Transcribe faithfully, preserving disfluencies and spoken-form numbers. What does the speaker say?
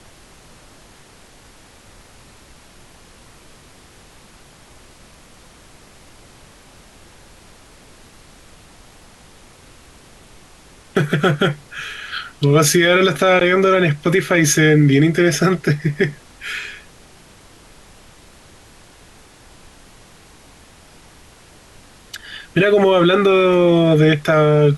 No, sí, ahora lo estaba viendo ahora en Spotify y se ven bien interesante. Mira, como hablando de esta